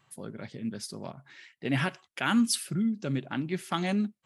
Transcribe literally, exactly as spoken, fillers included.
erfolgreicher Investor war. Denn er hat ganz früh damit angefangen,